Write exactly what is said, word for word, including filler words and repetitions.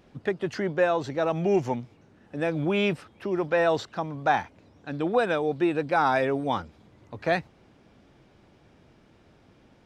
pick the three bales, you gotta move them, and then weave through the bales coming back. And the winner will be the guy who won, okay?